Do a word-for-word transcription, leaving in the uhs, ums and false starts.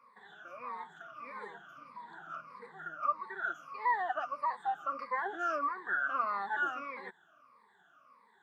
Oh, look at us. Yeah, that was outside Sunday Ground. Yeah, I remember. Oh, I had to see you.